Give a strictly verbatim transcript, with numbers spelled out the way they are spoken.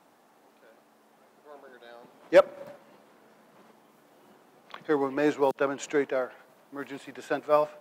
Okay. Bring her down. Yep. Here we may as well demonstrate our emergency descent valve.